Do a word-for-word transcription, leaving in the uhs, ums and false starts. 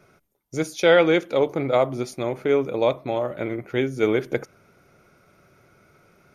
This chairlift opened up the snowfield a lot more and increased the lift accessibility.